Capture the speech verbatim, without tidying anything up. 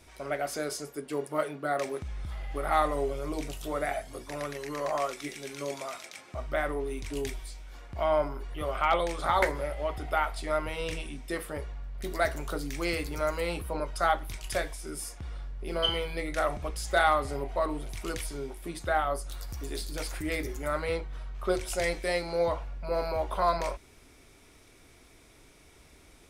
And like I said, since the Joe Budden battle with, with Hollow and a little before that, but going in real hard, getting to know my, my Battle League dudes. Um, yo, Hollow's Hollow, man. Orthodox, you know what I mean? He, he's different. People like him because he weird, you know what I mean? From up top, from Texas. You know what I mean? Nigga got a whole bunch of styles and parties and flips and freestyles. It's just, just creative, you know what I mean? Clip, same thing, more, more and more calmer.